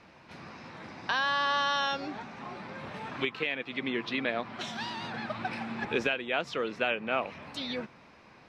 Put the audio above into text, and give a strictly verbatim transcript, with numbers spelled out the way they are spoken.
Um. We can if you give me your Gmail. Is that a yes or is that a no? Do you